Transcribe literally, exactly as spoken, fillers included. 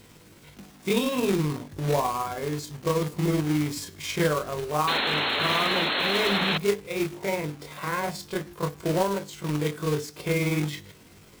theme-wise, both movies share a lot in common, and you get a fantastic performance from Nicolas Cage